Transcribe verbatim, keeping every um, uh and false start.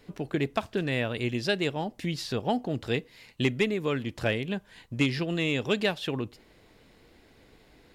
pour que les partenaires et les adhérents puissent rencontrer les bénévoles du trail, des journées regard sur l'autisme.